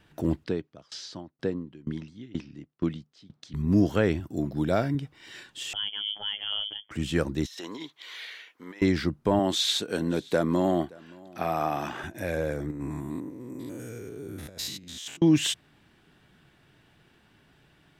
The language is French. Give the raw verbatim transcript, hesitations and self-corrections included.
comptait par centaines de milliers les politiques qui mouraient au goulag sur plusieurs décennies. Mais je pense notamment à euh, euh,